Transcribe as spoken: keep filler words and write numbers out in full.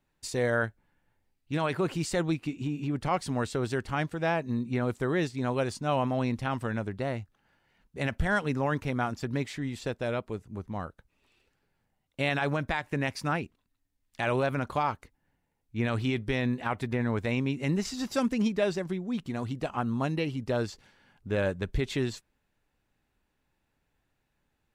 Sarah, you know, like, look, he said we could, he, he would talk some more. So is there time for that? And, you know, if there is, you know, let us know. I'm only in town for another day. And apparently Lauren came out and said, make sure you set that up with, with Mark. And I went back the next night at eleven o'clock. You know, he had been out to dinner with Amy. And this is something he does every week. You know, he on Monday, he does the the pitches